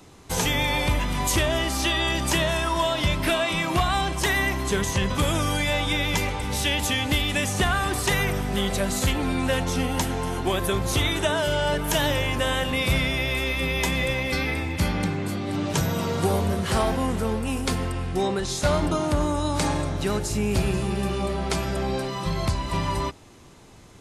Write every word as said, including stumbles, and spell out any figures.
全世界我也可以忘记，就是不愿意失去你的消息。你掌心的痣，我总记得在哪里。我们好不容易，我们身不由己。